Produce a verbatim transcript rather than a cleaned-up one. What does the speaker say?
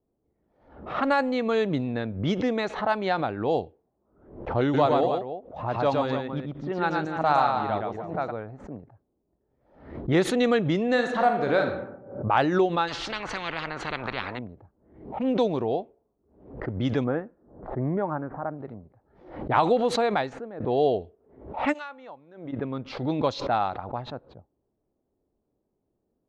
하나님을 믿는 믿음의 사람이야말로 결과로 과정을 입증하는 사람이라고 생각을 했습니다. 예수님을 믿는 사람들은 말로만 신앙생활을 하는 사람들이 아닙니다. 행동으로 그 믿음을 증명하는 사람들입니다. 야고보서의 말씀에도 행함이 없는 믿음은 죽은 것이다 라고 하셨죠.